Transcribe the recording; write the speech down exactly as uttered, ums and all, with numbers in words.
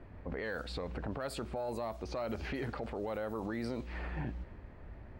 of air. So if the compressor falls off the side of the vehicle for whatever reason,